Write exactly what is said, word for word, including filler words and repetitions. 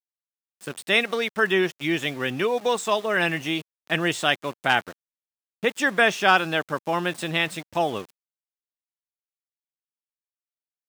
Sustainably produced using renewable solar energy and recycled fabric. Hit your best shot in their performance-enhancing polo.